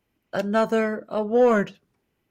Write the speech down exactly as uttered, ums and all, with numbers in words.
Another award.